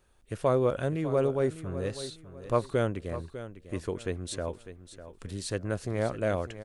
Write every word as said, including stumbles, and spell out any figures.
If I were only well away from this, above ground again, he thought to himself, but he said nothing out loud.